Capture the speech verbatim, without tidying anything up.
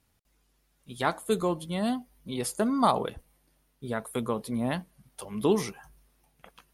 Jak wygodnie, jestem mały, jak wygodnie, dom duży.